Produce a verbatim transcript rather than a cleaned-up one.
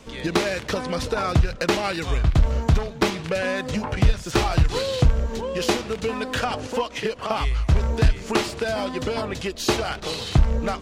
You're mad cause my style you're admiring. Don't be mad, U P S is hiring. You should have been a cop, fuck hip hop. With that freestyle, you're bound to get shot. Not